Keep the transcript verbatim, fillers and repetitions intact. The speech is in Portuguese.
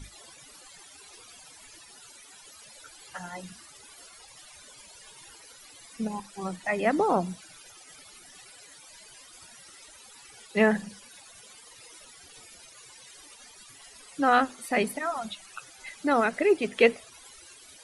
Ai, nossa, aí é bom. É. Nossa, isso é ótimo. Não, eu acredito que